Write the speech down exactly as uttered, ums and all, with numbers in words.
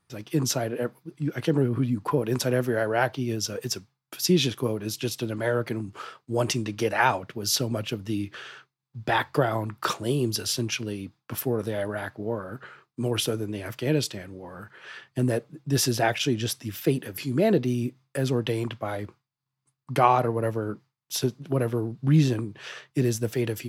like inside, I can't remember who you quote, inside every Iraqi is a, it's a facetious quote, is just an American wanting to get out, was so much of the background claims essentially before the Iraq war, more so than the Afghanistan war. And that this is actually just the fate of humanity as ordained by God or whatever, whatever reason it is the fate of